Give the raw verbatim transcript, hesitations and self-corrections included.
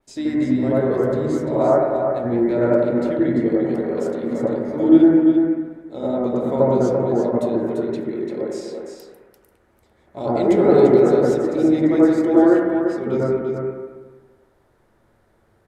See the micro S D slot, and we've got a two gigabyte micro S D card included, uh, but the phone does always up to thirty-two gigabytes. Uh, internally, it has sixteen gigabytes of storage, so it doesn't